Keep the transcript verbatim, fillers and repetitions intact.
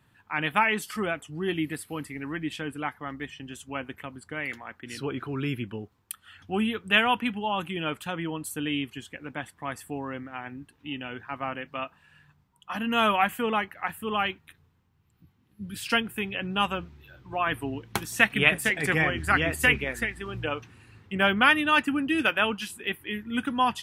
And if that is true, that's really disappointing, and it really shows a lack of ambition just where the club is going, in my opinion. It's what you call Levy ball. Well, you, there are people arguing, you know, if Toby wants to leave, just get the best price for him and, you know, have at it. But I don't know. I feel like I feel like strengthening another rival, the second yes, consecutive, again. exactly, yes, second again. consecutive window. You know, Man United wouldn't do that. They'll just if, if look at Martinez.